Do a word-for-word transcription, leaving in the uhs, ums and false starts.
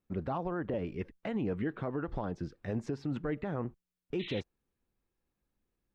At a dollar a day, if any of your covered appliances and systems break down, H S